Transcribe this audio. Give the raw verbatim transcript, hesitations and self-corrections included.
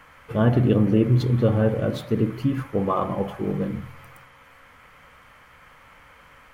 Sie bestreitet ihren Lebensunterhalt als Detektiv-Romanautorin.